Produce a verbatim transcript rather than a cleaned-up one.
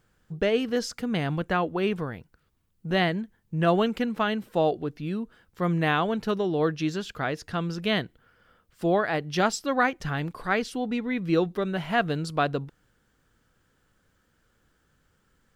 Obey this command without wavering. Then no one can find fault with you from now until the Lord Jesus Christ comes again. For at just the right time, Christ will be revealed from the heavens by the